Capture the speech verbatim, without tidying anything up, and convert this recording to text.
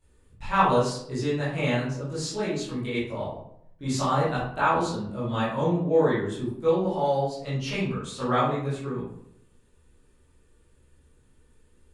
Pallas is in the hands of the slaves from Gathol, beside a thousand of my own warriors who fill the halls and chambers surrounding this room.